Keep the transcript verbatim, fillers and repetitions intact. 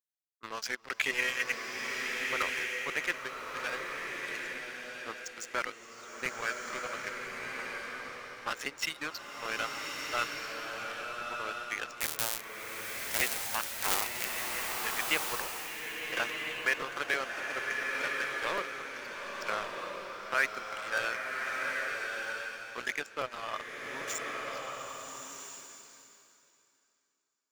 No sé por qué. Bueno, supone que tengo la entonces, pues claro, lenguajes de programación más sencillos no eran tan, como no vendría siendo en, en ese tiempo, ¿no? Eran menos relevantes de lo que son realmente ahora. O sea, Python, ya, ponle que hasta Rust,